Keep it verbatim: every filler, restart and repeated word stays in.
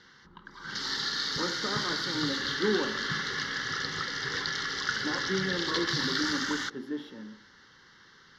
Let's start by saying that joy, not being an emotion, but being a disposition,